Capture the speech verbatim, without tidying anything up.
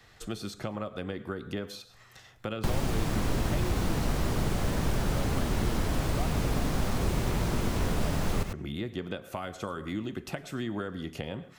Christmas is coming up. They make great gifts. But as always, media, give it that five-star review. Leave a text review wherever you can.